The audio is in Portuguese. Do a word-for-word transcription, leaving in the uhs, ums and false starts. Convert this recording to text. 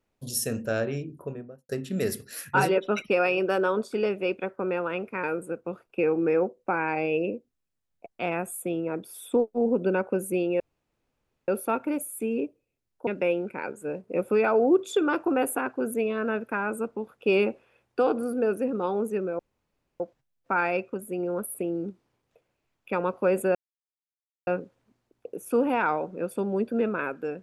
De sentar e comer bastante mesmo. Mas eu Olha, gostei porque eu ainda não te levei pra comer lá em casa, porque o meu pai é, assim, absurdo na cozinha. Eu só cresci comendo bem em casa. Eu fui a última a começar a cozinhar na casa, porque todos os meus irmãos e o meu pai cozinham assim, que é uma coisa surreal. Eu sou muito mimada.